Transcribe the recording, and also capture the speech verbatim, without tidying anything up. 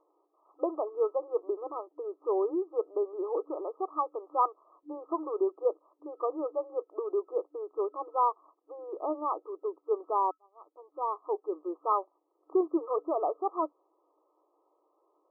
Bên cạnh nhiều doanh nghiệp bị ngân hàng từ chối việc đề nghị hỗ trợ lãi suất hai phần trăm vì không đủ điều kiện, thì có nhiều doanh nghiệp đủ điều kiện từ chối tham gia vì e ngại thủ tục rườm rà và ngại thanh tra hậu kiểm về sau. Chương trình hỗ trợ lãi suất hai